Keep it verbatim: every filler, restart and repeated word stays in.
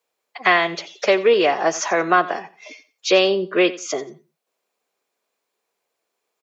and career as her mother, Jane Gritson.